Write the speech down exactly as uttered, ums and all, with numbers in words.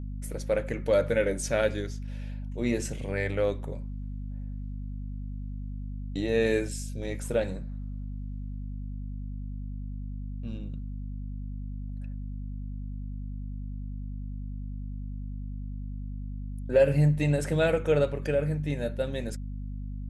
extras para que él pueda tener ensayos. Uy, es re loco. Y es muy extraño. Mm. La Argentina, es que me recuerda porque la Argentina también es